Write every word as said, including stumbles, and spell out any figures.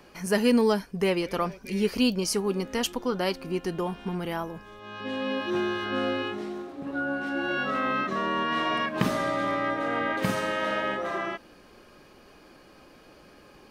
Загинуло дев'ятеро. Їх рідні сьогодні теж покладають квіти до меморіалу.